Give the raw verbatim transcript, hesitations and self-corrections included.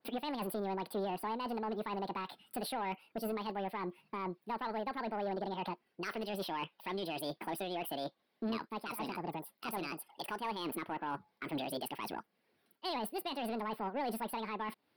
your family hasn't seen you in like two years, so I imagine the moment you finally make it back to the shore, which is in my head where you're from, um, they'll probably they'll probably bully you into getting a haircut. Not from the Jersey Shore, from New Jersey, closer to New York City. Mm-hmm. No, I can't tell the difference. Absolutely not. It's called Taylor Ham, it's not Pork Roll. I'm from Jersey, Disco Fries rule. Anyways, this banter has been delightful, really just like setting a high bar.